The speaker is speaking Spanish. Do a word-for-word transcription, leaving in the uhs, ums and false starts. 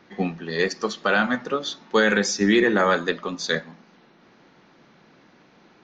que cumple estos parámetros puede recibir el aval del Consejo.